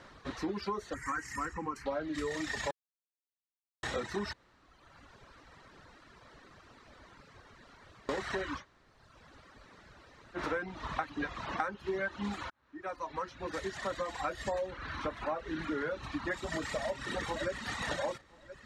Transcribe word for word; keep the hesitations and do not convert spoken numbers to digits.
Zuschuss, das heißt zwei Komma zwei Millionen bekommen äh, Zuschuss. Drin, Landwirten, wie das auch manchmal so ist bei seinem Altbau. Ich habe gerade eben gehört, die Decke musste auch immer komplett aus.